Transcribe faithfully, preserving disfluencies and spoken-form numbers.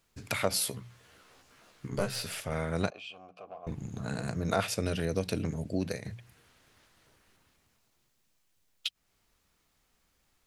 التحسن. بس فلا الجيم طبعا من احسن الرياضات اللي موجودة يعني.